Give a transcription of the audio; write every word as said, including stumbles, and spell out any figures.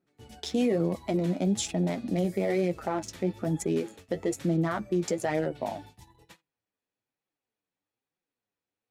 Q in an instrument may vary across frequencies, but this may not be desirable.